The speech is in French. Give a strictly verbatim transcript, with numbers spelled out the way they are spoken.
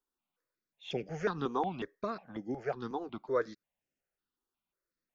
Son gouvernement n'est pas le gouvernement de coalition.